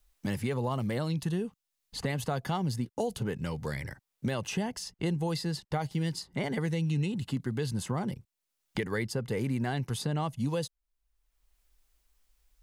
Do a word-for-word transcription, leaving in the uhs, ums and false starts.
And if you have a lot of mailing to do, Stamps dot com is the ultimate no-brainer. Mail checks, invoices, documents, and everything you need to keep your business running. Get rates up to eighty-nine percent off U S